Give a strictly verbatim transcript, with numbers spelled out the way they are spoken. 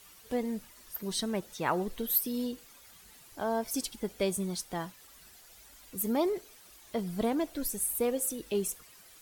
слушаме тялото си, а, всичките тези неща. За мен времето със себе си е